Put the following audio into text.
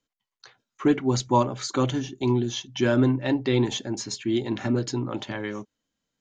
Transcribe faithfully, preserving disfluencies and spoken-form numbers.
Frith was born of Scottish, English, German and Danish ancestry in Hamilton, Ontario.